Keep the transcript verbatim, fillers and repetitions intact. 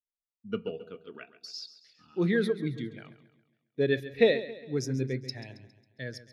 the bulk of the reps. Well, here's what we do know. That if Pitt was in the Big Ten as